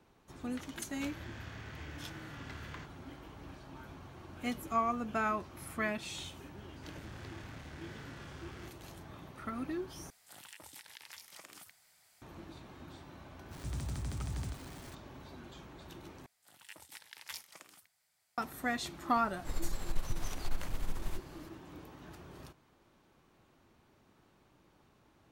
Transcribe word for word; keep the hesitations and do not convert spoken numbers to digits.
What does it say? It's all about fresh produce? A fresh product.